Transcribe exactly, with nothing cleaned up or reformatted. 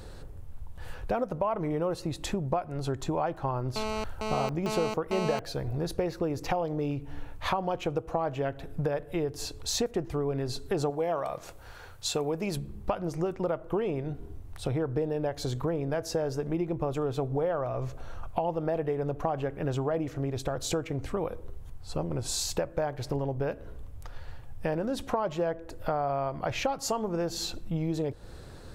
Down at the bottom here, you notice these two buttons or two icons. Uh, these are for indexing. This basically is telling me how much of the project that it's sifted through and is, is aware of. So with these buttons lit, lit up green, so here bin index is green, that says that Media Composer is aware of all the metadata in the project and is ready for me to start searching through it. So I'm going to step back just a little bit. And in this project, um, I shot some of this using a